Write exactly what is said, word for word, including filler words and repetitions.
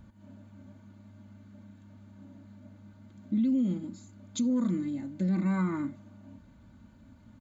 люмус черная дыра